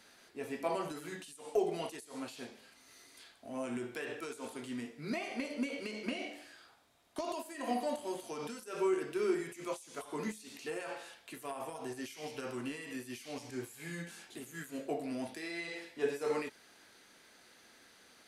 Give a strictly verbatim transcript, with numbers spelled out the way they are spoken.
Il y avait pas mal de vues qui ont augmenté sur ma chaîne. Le bad buzz entre guillemets. Mais, mais, mais, mais, mais, quand on fait une rencontre entre deux, deux youtubeurs super connus, c'est clair qu'il va y avoir des échanges d'abonnés, des échanges de vues, les vues vont augmenter, il y a des abonnés.